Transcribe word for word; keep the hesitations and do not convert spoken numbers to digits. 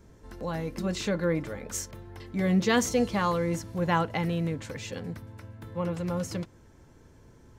like with sugary drinks. You're ingesting calories without any nutrition. One of the most important